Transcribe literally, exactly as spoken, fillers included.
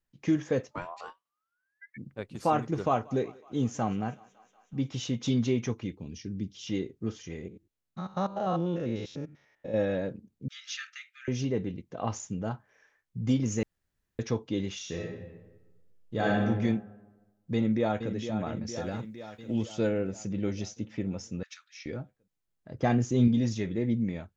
Külfet. Ya Farklı kesinlikle. farklı insanlar. Bir kişi Çince'yi çok iyi konuşur, bir kişi Rusça'yı. Aa, bunu da geçtim. Ee, gelişen teknolojiyle birlikte aslında dil zevki çok gelişti. Yani bugün benim bir arkadaşım var mesela. Uluslararası bir lojistik firmasında çalışıyor. Kendisi İngilizce bile bilmiyor.